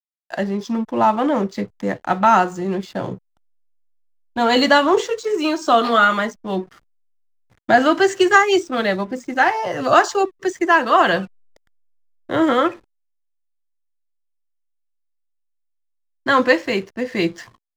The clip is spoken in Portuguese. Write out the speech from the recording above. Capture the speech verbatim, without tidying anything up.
A gente não pulava, não. Tinha que ter a base no chão. Não, ele dava um chutezinho só no ar, mais pouco. Mas vou pesquisar isso, mulher. Vou pesquisar. Eu acho que vou pesquisar agora. Aham. Uhum. Não, perfeito, perfeito.